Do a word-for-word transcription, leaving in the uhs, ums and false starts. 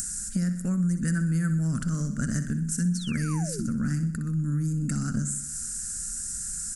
He had formerly been a mere mortal, but had been since raised to the rank of a marine goddess.